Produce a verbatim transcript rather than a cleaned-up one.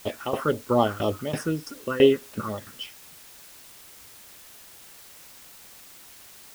by Alfred Breyer of Messrs. Leigh and Orange.